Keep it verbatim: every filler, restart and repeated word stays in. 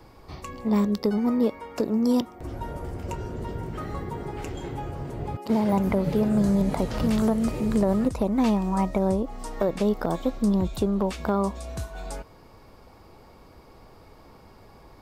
Làm tướng văn điệu tự nhiên. Là lần đầu tiên mình nhìn thấy kinh luân lớn như thế này ở ngoài đời. Ở đây có rất nhiều chim bồ câu.